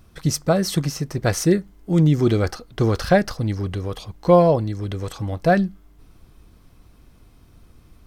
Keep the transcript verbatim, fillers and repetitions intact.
ce qui se passe, ce qui s'était passé au niveau de votre, de votre être, au niveau de votre corps, au niveau de votre mental.